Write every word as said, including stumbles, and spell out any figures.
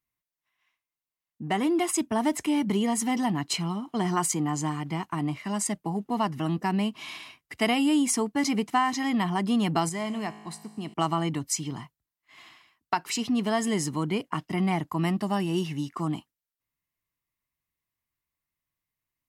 Belinda si plavecké brýle zvedla na čelo, lehla si na záda a nechala se pohupovat vlnkami, které její soupeři vytvářeli na hladině bazénu, jak postupně plavali do cíle. Pak všichni vylezli z vody a trenér komentoval jejich výkony.